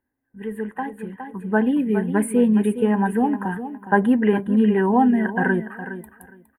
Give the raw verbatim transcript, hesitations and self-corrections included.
В результате в Боливии в бассейне реки Амазонка погибли миллионы рыб.